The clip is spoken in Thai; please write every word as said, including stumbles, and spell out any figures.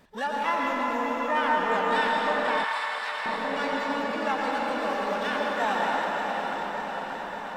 แล้วถ้ามึงรู้ว่าหัวหน้าต้องการทำไมมึงถึงเราไปทำตัวหัวหน้าก่อน